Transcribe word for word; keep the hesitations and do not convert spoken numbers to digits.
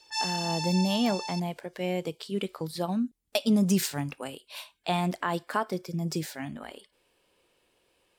uh, the nail and I prepare the cuticle zone in a different way. And I cut it in a different way.